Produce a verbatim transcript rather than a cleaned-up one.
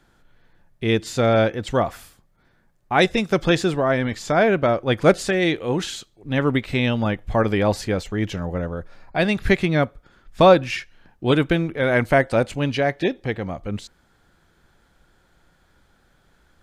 it's uh, it's rough. I think the places where I am excited about, like, let's say Osh never became like part of the L C S region or whatever. I think picking up Fudge would have been, in fact, that's when Jack did pick him up. And